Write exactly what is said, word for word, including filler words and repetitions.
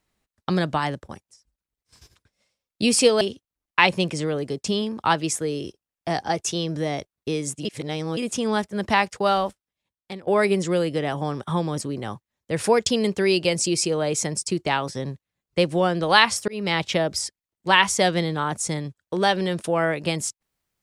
I'm going to buy the points. U C L A, I think, is a really good team. Obviously, a, a team that is the only team left in the Pac twelve. And Oregon's really good at home, home, as we know. They're fourteen and three against U C L A since two thousand. They've won the last three matchups, last seven in Autzen, eleven and four against